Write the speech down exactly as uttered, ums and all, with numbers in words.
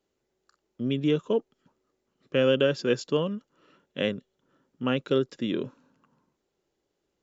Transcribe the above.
Mediacorp, Paradise Restaurant and Michael Trio